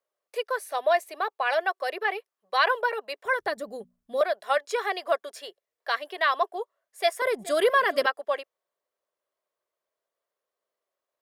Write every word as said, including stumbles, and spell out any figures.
ଠିକ ସମୟ ସୀମା ପାଳନ କରିବାରେ ବାରମ୍ବାର ବିଫଳତା ଯୋଗୁଁ ମୋର ଧୈର୍ଯ୍ୟହାନି ଘଟୁଛି, କାହିଁକି ନା ଆମକୁ ଶେଷରେ ଜୋରିମାନା ଦେବାକୁ ପଡ଼ିବ।